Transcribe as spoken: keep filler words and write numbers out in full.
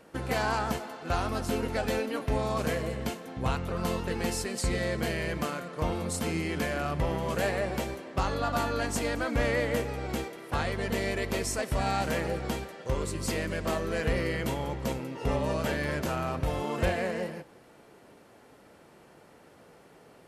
La mazurka del mio cuore, quattro note messe insieme ma con stile e amore. Balla, balla insieme a me, fai vedere che sai fare, così insieme balleremo con cuore d'amore.